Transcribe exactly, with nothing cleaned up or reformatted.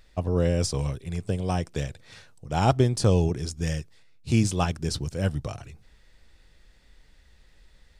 arrest or anything like that. What I've been told is that he's like this with everybody.